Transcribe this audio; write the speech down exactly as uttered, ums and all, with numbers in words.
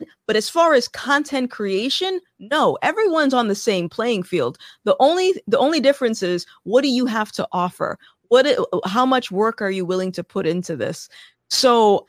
But as far as content creation, no, everyone's on the same playing field. The only the only difference is, what do you have to offer? What how much work are you willing to put into this? So